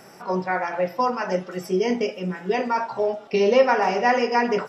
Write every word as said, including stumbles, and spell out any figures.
contra la reforma del presidente Emmanuel Macron que eleva la edad legal de